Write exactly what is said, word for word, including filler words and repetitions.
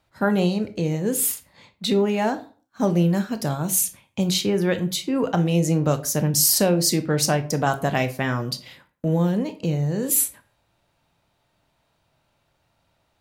Her name is Julia Helena Hadass, and she has written two amazing books that I'm so super psyched about that I found. One is